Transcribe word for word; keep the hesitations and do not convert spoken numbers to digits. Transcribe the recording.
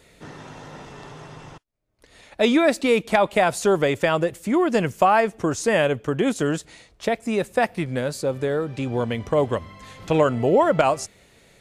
A U S D A cow-calf survey found that fewer than five percent of producers check the effectiveness of their deworming program. To learn more about